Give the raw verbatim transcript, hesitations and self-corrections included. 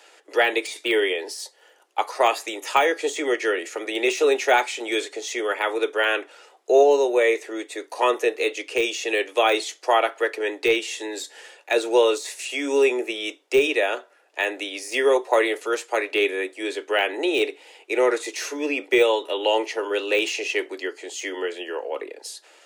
brand experience across the entire consumer journey, from the initial interaction you as a consumer have with a brand all the way through to content, education, advice, product recommendations, as well as fueling the data and the zero-party and first-party data that you as a brand need in order to truly build a long-term relationship with your consumers and your audience.